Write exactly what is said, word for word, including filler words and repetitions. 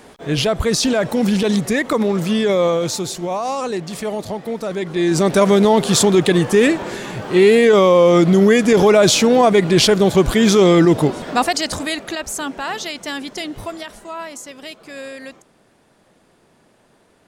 Et j'apprécie la convivialité comme on le vit euh, ce soir, les différentes rencontres avec des intervenants qui sont de qualité et euh, nouer des relations avec des chefs d'entreprise euh, locaux. Bah en fait, j'ai trouvé le club sympa, j'ai été invitée une première fois et c'est vrai que le